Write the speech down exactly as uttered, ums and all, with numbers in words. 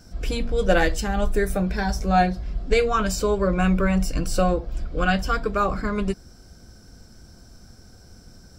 people that I channel through from past lives, they want a soul remembrance. And so when I talk about Herman